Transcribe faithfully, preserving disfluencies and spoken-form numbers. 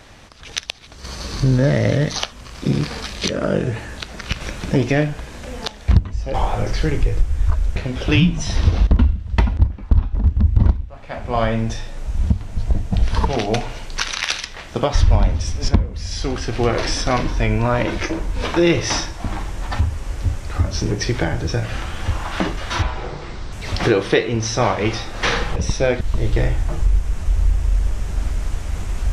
There you go. There you go. So that looks really good. Complete blackout blind for the bus blind. So it sort of works something like this. God, doesn't look too bad, does it? But it'll fit inside. So there you go.